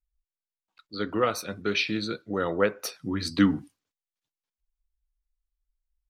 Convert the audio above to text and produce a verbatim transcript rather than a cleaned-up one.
The grass and bushes were wet with dew.